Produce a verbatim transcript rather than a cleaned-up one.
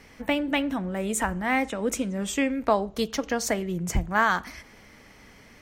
冰冰同李晨呢早前就宣布結束咗四年情啦。